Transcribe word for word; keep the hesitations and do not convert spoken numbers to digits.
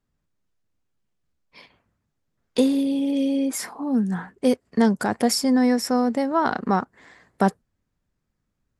ええ、そうなん。え、なんか私の予想では、まあ、バッ